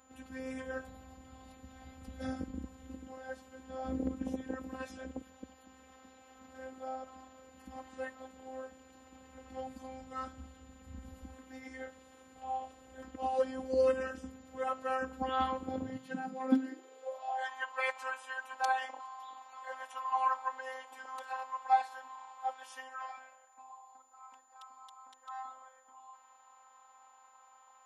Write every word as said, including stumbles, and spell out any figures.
to be here. And I ask the God for the cedar blessing. And uh, I'm thankful for the Oklahoma to be here. Uh, and all you warriors, we are very proud of each and every one of you. And your veterans here today. And it's an honor for me to have a blessing of the cedar.